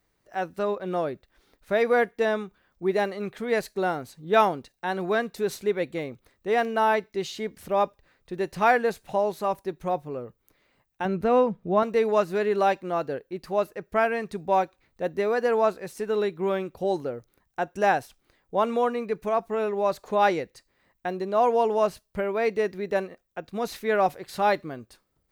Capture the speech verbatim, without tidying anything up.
as though annoyed, favored them with an incurious glance, yawned, and went to sleep again. Day and night the ship throbbed to the tireless pulse of the propeller, and though one day was very like another, it was apparent to Buck that the weather was steadily growing colder. At last, one morning the propeller was quiet, and the narwhal was pervaded with an atmosphere of excitement.